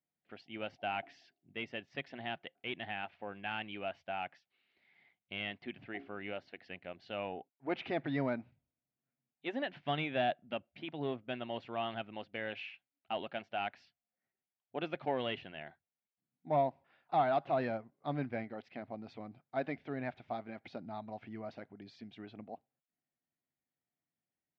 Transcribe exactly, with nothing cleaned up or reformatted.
for U S stocks. They said six and a half to eight and a half for non-U S stocks, and two to three for U S fixed income. So, which camp are you in? Isn't it funny that the people who have been the most wrong have the most bearish outlook on stocks? What is the correlation there? Well, all right, I'll tell you. I'm in Vanguard's camp on this one. I think three and a half to five and a half percent nominal for U S equities seems reasonable.